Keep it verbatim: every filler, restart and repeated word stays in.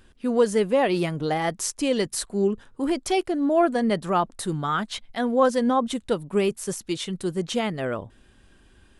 He was a very young lad, still at school, who had taken more than a drop too much and was an object of great suspicion to the general.